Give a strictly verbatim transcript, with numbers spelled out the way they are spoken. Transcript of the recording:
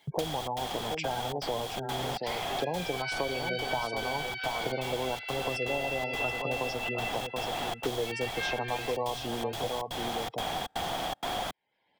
un monotono, cioè non lo so, cioè, non lo so, sicuramente una storia inventata, no? Che prende poi alcune cose vere e alcune cose finte, quindi ad esempio c'era Margot Robbie, Margot Robbie,